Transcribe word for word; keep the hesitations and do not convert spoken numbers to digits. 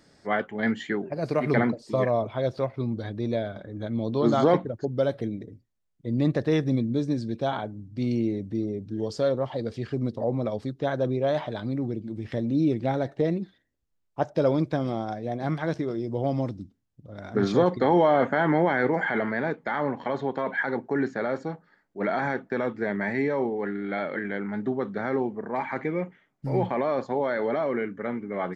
وقت ويمشي الحاجه تروح وفي له كلام كتير. مكسره، الحاجه تروح له مبهدله. الموضوع ده على فكره بالظبط. خد بالك ال... ان انت تخدم البيزنس بتاعك ب... ب... بوسائل راحه، يبقى فيه خدمه عملاء او فيه بتاع، ده بيريح العميل وبيخليه يرجع لك تاني. حتى لو انت ما يعني، اهم حاجه تبقى يبقى هو مرضي. انا شايف بالظبط، كده. هو فاهم، هو هيروح لما يلاقي التعامل خلاص، هو طلب حاجة بكل سلاسة ولقاها طلعت زي ما هي، والمندوبة اداها له بالراحة كده، هو مم. خلاص هو ولاءه للبراند ده بعد